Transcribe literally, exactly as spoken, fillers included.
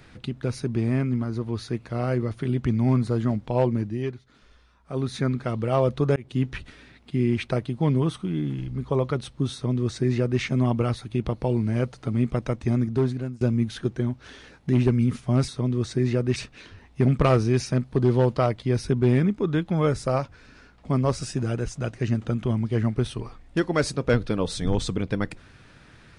a equipe da C B N, mas a você, Caio, a Felipe Nunes, a João Paulo Medeiros, a Luciano Cabral, a toda a equipe que está aqui conosco, e me coloco à disposição de vocês, já deixando um abraço aqui para Paulo Neto, também para Tatiana, dois grandes amigos que eu tenho desde a minha infância, são de vocês, já deixo, e é um prazer sempre poder voltar aqui à C B N e poder conversar com a nossa cidade, a cidade que a gente tanto ama, que é João Pessoa. E eu começo então perguntando ao senhor sobre um tema que